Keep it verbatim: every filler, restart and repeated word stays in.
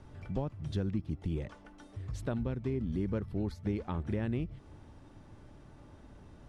ਬਹੁਤ ਜਲਦੀ ਕੀਤੀ ਹੈ। ਸਤੰਬਰ ਦੇ ਲੇਬਰ ਫੋਰਸ ਦੇ ਆંકੜਿਆਂ ਨੇ